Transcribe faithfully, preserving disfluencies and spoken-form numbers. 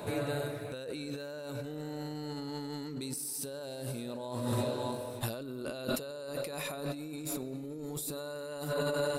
فإذا هم بالساهرة هل أتاك حديث موسى